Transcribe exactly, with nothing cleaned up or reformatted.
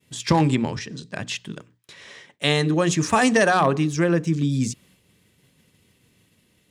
strong emotions attached to them. And once you find that out, it's relatively easy.